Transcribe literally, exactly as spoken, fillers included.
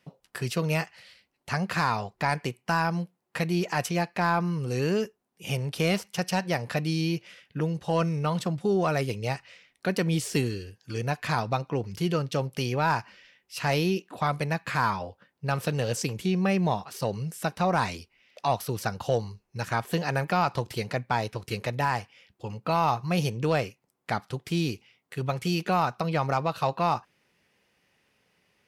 คือช่วงเนี้ยทั้งข่าวการติดตามคดีอาชญากรรมหรือเห็นเคสชัดๆอย่างคดีลุงพลน้องชมพู่อะไรอย่างเนี้ยก็จะมีสื่อหรือนักข่าวบางกลุ่มที่โดนโจมตีว่าใช้ความเป็นนักข่าวนำเสนอสิ่งที่ไม่เหมาะสมสักเท่าไหร่ออกสู่สังคมนะครับซึ่งอันนั้นก็ถกเถียงกันไปถกเถียงกันได้ผมก็ไม่เห็นด้วยกับทุกที่คือบางที่ก็ต้องยอมรับว่าเขาก็